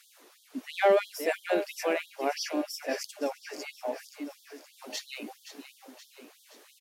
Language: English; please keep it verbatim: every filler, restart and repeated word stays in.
There are several different versions as to the origin of functioning.